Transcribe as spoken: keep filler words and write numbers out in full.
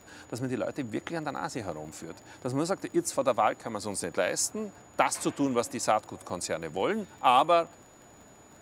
dass man die Leute wirklich an der Nase herumführt. Dass man sagt, jetzt vor der Wahl kann man es uns nicht leisten, das zu tun, was die Saatgutkonzerne wollen, aber